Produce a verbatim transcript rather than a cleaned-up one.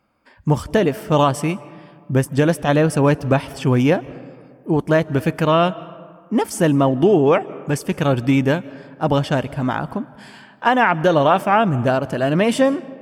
مختلف في راسي، بس جلست عليه وسويت بحث شوية وطلعت بفكرة نفس الموضوع بس فكرة جديدة أبغى أشاركها معكم. أنا عبد الله رافعة من دائرة الأنيميشن،